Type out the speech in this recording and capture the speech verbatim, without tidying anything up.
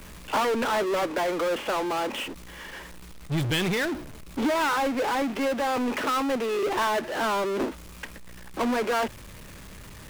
Oh, I love Bangor so much. You've been here? Yeah, I, I did um, comedy at, um, oh my gosh,